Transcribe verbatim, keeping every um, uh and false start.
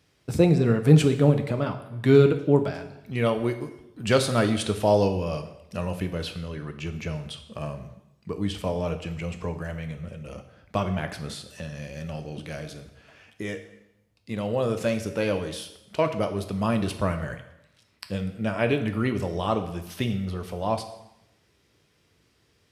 the things that are eventually going to come out, good or bad. You know, we, Justin and I used to follow, uh, I don't know if anybody's familiar with Jim Jones, um, but we used to follow a lot of Jim Jones programming and, and uh, Bobby Maximus and, and all those guys. And it, you know, one of the things that they always talked about was the mind is primary. And now I didn't agree with a lot of the things or philosophy